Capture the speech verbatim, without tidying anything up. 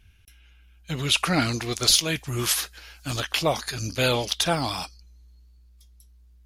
It was crowned with a slate roof and a clock and bell tower.